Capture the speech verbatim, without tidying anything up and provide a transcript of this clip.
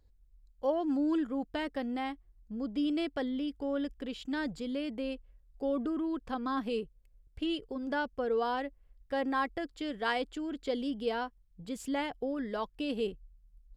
ओह् मूल रूपै कन्नै मुदीनेपल्ली कोल कृश्णा जि'ले दे कोडुरु थमां हे, फ्ही उं'दा परोआर कर्नाटक च रायचूर चली गेआ जिसलै ओह् लौह्के हे।